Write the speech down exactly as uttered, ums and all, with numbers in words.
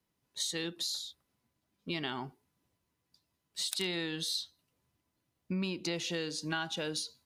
soups, you know, stews, meat dishes, nachos.